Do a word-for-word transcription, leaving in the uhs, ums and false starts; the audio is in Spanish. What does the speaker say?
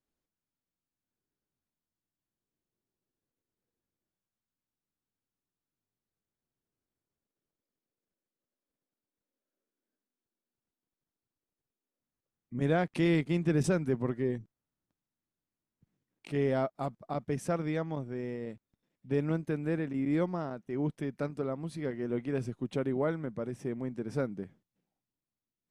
Mirá, qué, qué interesante, porque que a, a- a pesar, digamos, de, de no entender el idioma, te guste tanto la música que lo quieras escuchar igual, me parece muy interesante.